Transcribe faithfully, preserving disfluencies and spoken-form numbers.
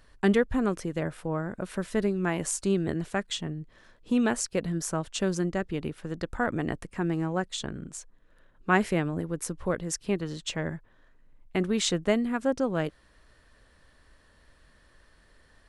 Under penalty, therefore, of forfeiting my esteem and affection, he must get himself chosen deputy for the department at the coming elections. My family would support his candidature, and we should then have the delight